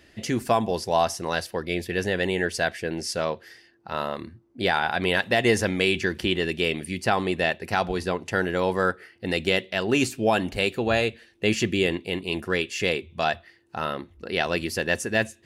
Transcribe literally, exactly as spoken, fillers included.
two fumbles lost in the last four games, but he doesn't have any interceptions. So, um, yeah, I mean, that is a major key to the game. If you tell me that the Cowboys don't turn it over and they get at least one takeaway, they should be in, in, in great shape. But, um, yeah, like you said, that's, that's,